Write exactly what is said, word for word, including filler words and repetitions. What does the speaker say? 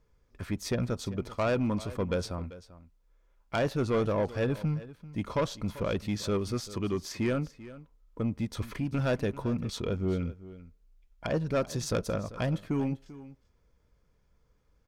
effizienter zu betreiben und zu verbessern. I T I L sollte auch helfen, die Kosten für I T-Services zu reduzieren und die Zufriedenheit der Kunden zu erhöhen. I T I L hat sich seit seiner Einführung